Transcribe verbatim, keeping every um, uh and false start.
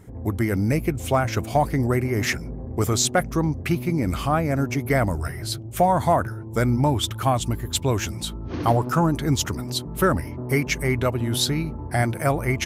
would be a naked flash of Hawking radiation, with a spectrum peaking in high-energy gamma rays, far harder than most cosmic explosions. Our current instruments, Fermi, H A W C, and L H